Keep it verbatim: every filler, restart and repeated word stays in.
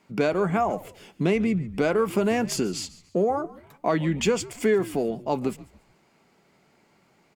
better health, maybe better finances? Or are you just fearful of the